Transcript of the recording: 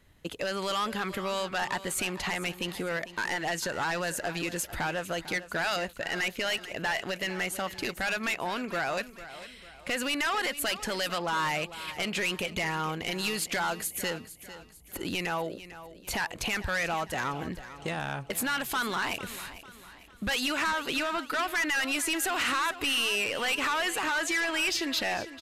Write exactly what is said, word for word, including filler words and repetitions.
like, it was a little uncomfortable, but at the same time, I think you were, and as just, I was of you, just proud of like your growth. And I feel like that within myself too, proud of my own growth. Because we know what it's like to live a lie and drink it down and use drugs to, you know, ta- tamper it all down. Yeah. It's not a fun life. But you have you have a girlfriend now, and you seem so happy. Like, how is how is your relationship?